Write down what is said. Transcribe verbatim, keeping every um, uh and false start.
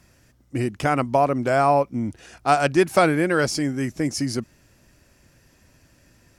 he had kind of bottomed out. And I, I did find it interesting that he thinks he's a